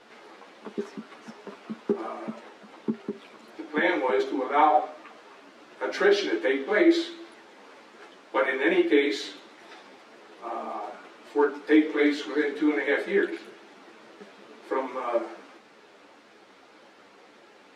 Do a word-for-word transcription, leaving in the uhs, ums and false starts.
Uh, the plan was to allow attrition to take place, but in any case, uh, for it to take place within two and a half years from uh,